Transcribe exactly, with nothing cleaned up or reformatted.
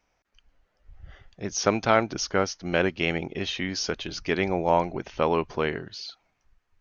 It sometimes discussed metagaming issues such as getting along with fellow players.